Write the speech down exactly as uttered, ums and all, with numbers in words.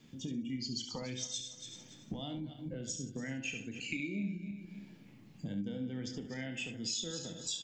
In Jesus Christ, one as the branch of the key, and then there is the branch of the servant.